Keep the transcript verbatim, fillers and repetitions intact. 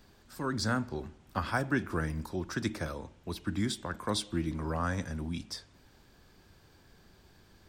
For example, a hybrid grain called triticale was produced by crossbreeding rye and wheat.